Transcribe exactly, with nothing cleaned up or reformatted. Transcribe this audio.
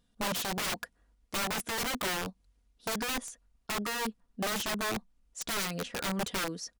When she woke, there was the little girl, heedless, ugly, miserable, staring at her own toes.